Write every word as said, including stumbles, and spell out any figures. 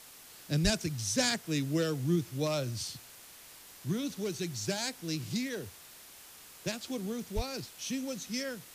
And that's exactly where Ruth was. Ruth was exactly here. That's what Ruth was. She was here.